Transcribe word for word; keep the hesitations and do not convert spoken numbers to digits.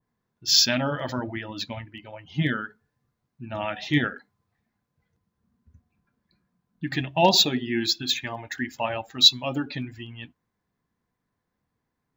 The center of our wheel is going to be going here, not here. You can also use this geometry file for some other convenient